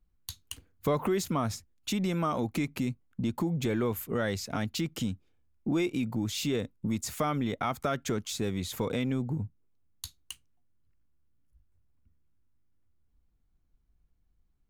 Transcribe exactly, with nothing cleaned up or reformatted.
For Christmas, Chidinma Okeke dey cook jollof rice and chicken wey e go share with family after church service for Enugu.